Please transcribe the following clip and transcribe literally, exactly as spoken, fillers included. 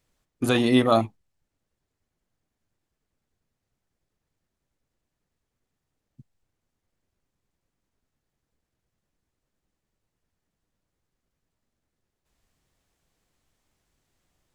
زي ايه بقى؟